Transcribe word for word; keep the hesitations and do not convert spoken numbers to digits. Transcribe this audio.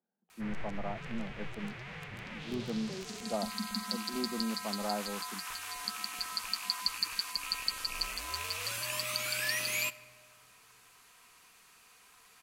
не понравилось, ну, это людям, да, людям не понравилось.